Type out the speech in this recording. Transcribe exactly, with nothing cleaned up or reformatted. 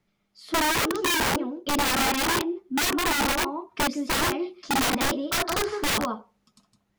Son opinion est la même maintenant que celle qu'il avait autrefois.